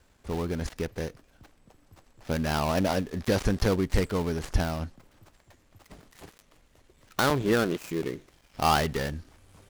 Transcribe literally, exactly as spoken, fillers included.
So we're gonna skip it for now, and uh, just until we take over this town. I don't hear any shooting. Oh, I did.